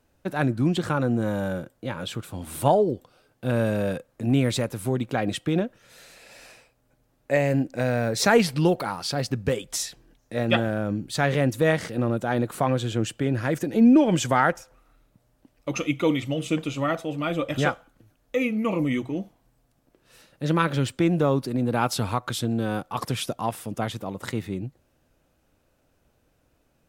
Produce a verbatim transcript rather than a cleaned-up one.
uiteindelijk doen. Ze gaan een, uh, ja, een soort van val uh, neerzetten voor die kleine spinnen. En uh, zij is het lokaas, zij is de bait. En ja. uh, zij rent weg en dan uiteindelijk vangen ze zo'n spin. Hij heeft een enorm zwaard. Ook zo'n iconisch Monster Hunter zwaard volgens mij. Zo echt ja. zo'n enorme joekel. En ze maken zo'n spin dood en inderdaad, ze hakken zijn uh, achterste af, want daar zit al het gif in.